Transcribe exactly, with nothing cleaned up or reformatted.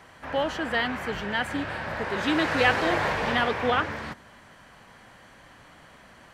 В Полша заедно с жена си Катежина, която минава кола.